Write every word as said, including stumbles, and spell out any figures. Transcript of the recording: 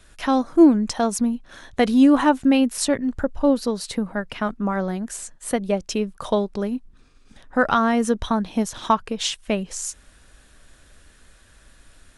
Calhoun tells me that you have made certain proposals to her, Count Marlanx, said Yetive coldly, her eyes upon his hawkish face.